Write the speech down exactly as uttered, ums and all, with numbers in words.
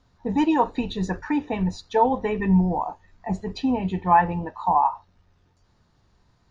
The video features a pre-famous Joel David Moore as the teenager driving the car.